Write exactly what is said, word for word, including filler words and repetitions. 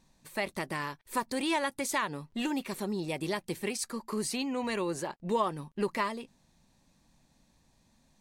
Offerta da Fattoria Lattesano, l'unica famiglia di latte fresco così numerosa. Buono, locale